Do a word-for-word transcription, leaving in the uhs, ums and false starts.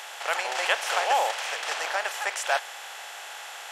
But I mean, we'll they, kind of, they, they kind of fixed that.